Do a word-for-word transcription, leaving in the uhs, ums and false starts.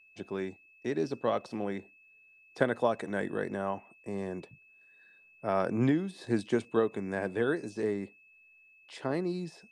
It is approximately ten o'clock at night right now, and uh, news has just broken that there is a Chinese